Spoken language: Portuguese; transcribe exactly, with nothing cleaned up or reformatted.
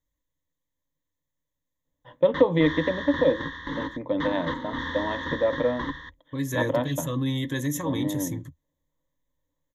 Pelo que eu vi aqui, tem muita coisa. cento e cinquenta reais, tá? Então acho que dá pra, Pois dá é, eu pra tô achar. pensando em ir presencialmente, assim. É,